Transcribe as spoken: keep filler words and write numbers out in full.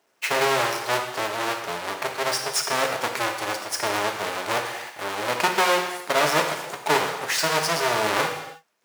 Čili jezdit po turistické a taky turistické výletní lodě. Jak je to v Praze a v okolí? Už se něco změnilo?